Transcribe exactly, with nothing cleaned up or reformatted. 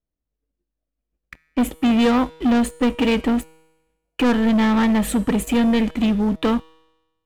expidió los decretos que ordenaban la supresión del tributo